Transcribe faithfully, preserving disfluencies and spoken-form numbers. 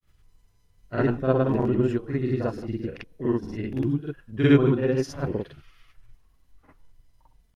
Indépendamment des mesures prises des articles onze et douze, deux modèles s'affrontent.